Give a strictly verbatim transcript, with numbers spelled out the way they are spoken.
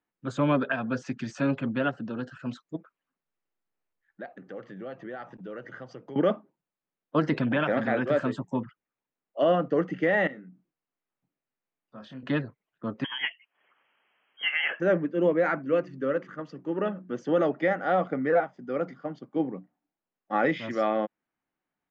بس هو ما بقى بس كريستيانو كان بيلعب في الدوريات الخمسة الكبرى. لأ أنت قُلت دلوقتي بيلعب في الدوريات الخمسة الكبرى؟ قُلت كان بيلعب في باكلمك على الدوريات دلوقتي. الخمسة الكبرى. آه أنت قُلت كان. فعشان كده قُلت حضرتك بتقول هو بيلعب دلوقتي في الدوريات الخمسة الكبرى، بس هو لو كان آه كان بيلعب في الدوريات الخمسة الكبرى. معلش بس. بقى